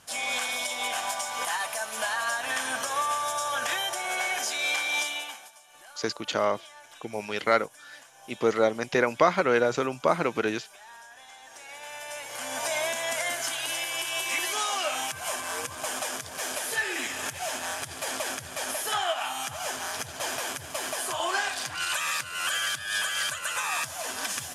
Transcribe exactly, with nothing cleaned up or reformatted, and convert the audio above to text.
Se escuchaba como muy raro. Y pues realmente era un pájaro, era solo un pájaro, pero ellos...